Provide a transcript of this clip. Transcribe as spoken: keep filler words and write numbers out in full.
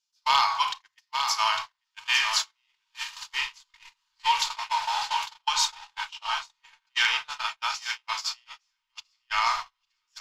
Zwar wird gewinnt sein, in der Nähe zu ihm, in Gebet zu ihm, sollte aber auch aus äußeren erscheinen, die erinnern an das, was sie